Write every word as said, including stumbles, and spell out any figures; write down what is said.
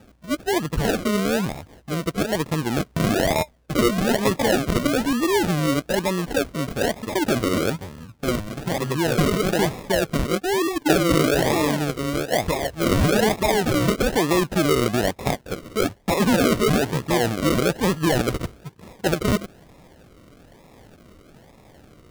You still have a call from the Mayhem. When the caller comes in, there's one more call. There's a video of you that on the testing test. I'm going to do it. There's a video of you that is self-made. That's a way too little to be a cat. Let's be honest.